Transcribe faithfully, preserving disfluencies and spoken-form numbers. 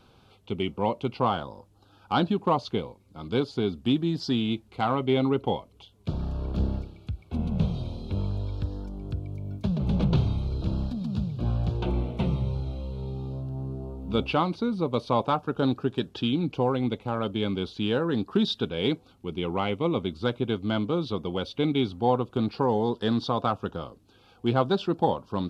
to be brought to trial. I'm Hugh Crossgill, and this is B B C Caribbean Report. The chances of a South African cricket team touring the Caribbean this year increased today with the arrival of executive members of the West Indies Board of Control in South Africa. We have this report from